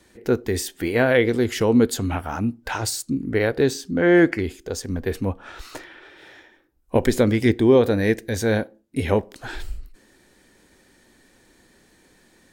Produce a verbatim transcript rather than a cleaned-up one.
Das wäre eigentlich schon mal zum Herantasten, wäre das möglich, dass ich mir das mal, ob ich es dann wirklich tue oder nicht. Also ich habe